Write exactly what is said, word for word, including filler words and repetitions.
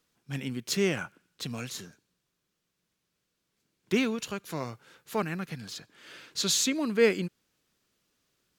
Man inviterer til måltid. Det er udtryk for, for en anerkendelse. Så Simon ved